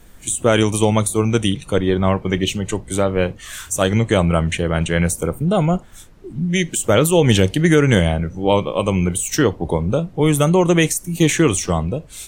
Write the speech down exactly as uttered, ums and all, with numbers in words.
süper yıldız olmak zorunda değil. Kariyerini Avrupa'da geçirmek çok güzel ve saygınlık uyandıran bir şey bence Enes tarafında ama büyük bir süper yıldız olmayacak gibi görünüyor yani. Bu adamın da bir suçu yok bu konuda. O yüzden de orada bir eksiklik yaşıyoruz şu anda.